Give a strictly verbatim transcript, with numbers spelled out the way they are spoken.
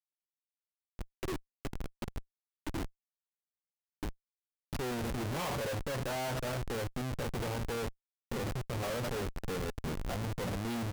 pero esto está, está, está prácticamente estos jugadores están por mil